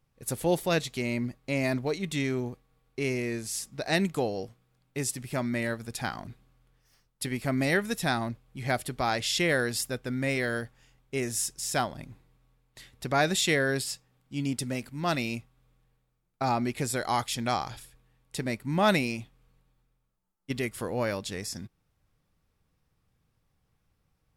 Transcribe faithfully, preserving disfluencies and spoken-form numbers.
It's a full-fledged game, and what you do is the end goal is to become mayor of the town. To become mayor of the town, you have to buy shares that the mayor is selling. To buy the shares, you need to make money um, because they're auctioned off. To make money, you dig for oil, Jason.